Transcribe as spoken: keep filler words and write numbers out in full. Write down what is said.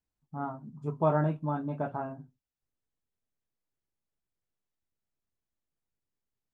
हाँ, जो पौराणिक मान्य कथा है।